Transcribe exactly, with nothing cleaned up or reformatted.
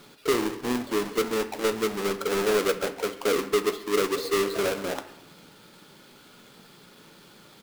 Tewe impungenge n'uko bamwe mu bagabo babo badakozwa ibyo gusubira gusezerana